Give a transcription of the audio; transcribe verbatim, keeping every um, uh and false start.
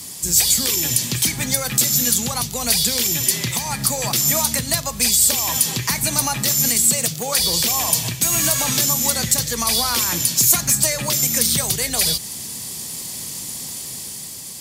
It's true. Keeping your attention is what I'm gonna do. Hardcore, yo, I can never be soft. Asking about my depth and they say the boy goes off. Filling up my mental with a touch of my rhyme. Suckers stay away because yo, they know the